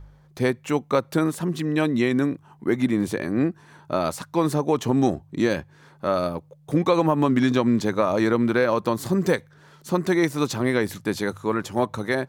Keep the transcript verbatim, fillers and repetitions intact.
대쪽 같은 삼십 년 예능 외길 인생, 아, 사건 사고 전무, 예, 아, 공과금 한번 밀린 점 제가 여러분들의 어떤 선택 선택에 있어서 장애가 있을 때 제가 그거를 정확하게